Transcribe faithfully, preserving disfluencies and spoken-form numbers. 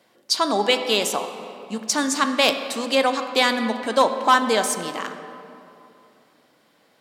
천오백 개에서 육천삼백이 개로 확대하는 목표도 포함되었습니다.